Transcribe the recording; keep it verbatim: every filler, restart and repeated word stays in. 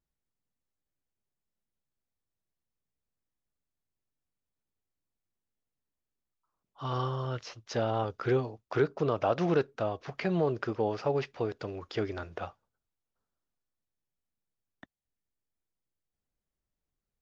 아, 진짜, 그래, 그랬구나. 나도 그랬다. 포켓몬 그거 사고 싶어 했던 거 기억이 난다.